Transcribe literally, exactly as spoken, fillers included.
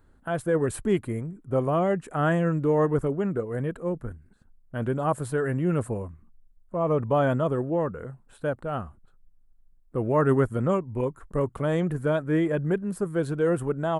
As they were speaking, the large iron door with a window in it opened, and an officer in uniform, followed by another warder, stepped out. The warder with the notebook proclaimed that the admittance of visitors would now